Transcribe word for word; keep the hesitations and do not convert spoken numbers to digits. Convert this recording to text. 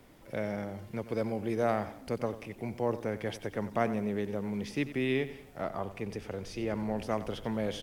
Eh, no podem oblidar tot el que comporta aquesta campanya a nivell del municipi, eh, el que ens diferencia amb molts d'altres com és